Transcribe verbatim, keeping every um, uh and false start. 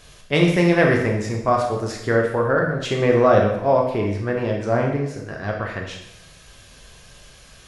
Anything and everything seemed possible to secure it for her, and she made light of all Katie's many anxieties and apprehensions.